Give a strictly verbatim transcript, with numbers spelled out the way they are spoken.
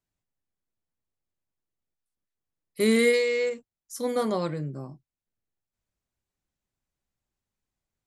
へえ、そんなのあるんだ。